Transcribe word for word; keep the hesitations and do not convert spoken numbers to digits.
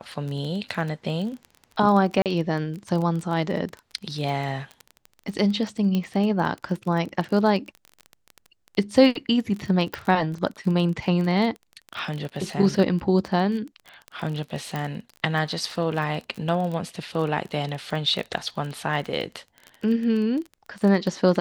for me kind of thing. Oh, I get you then. So one-sided. Yeah. It's interesting you say that because, like, I feel like it's so easy to make friends, but to maintain it one hundred percent. It's also important. one hundred percent. And I just feel like no one wants to feel like they're in a friendship that's one-sided. Mm-hmm. Because then it just feels